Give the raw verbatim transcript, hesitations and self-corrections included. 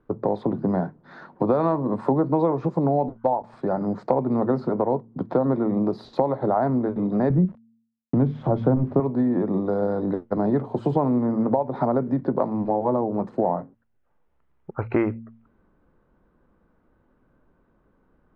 في التواصل الاجتماعي. وده انا في وجهة نظري بشوف ان هو ضعف. يعني المفترض ان مجالس الادارات بتعمل الصالح العام للنادي، مش عشان ترضي ال- الجماهير، خصوصا ان بعض الحملات دي بتبقى ممولة ومدفوعة. اكيد.